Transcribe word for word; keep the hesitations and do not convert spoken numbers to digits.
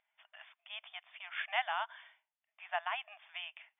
es geht jetzt viel schneller, dieser Leidensweg,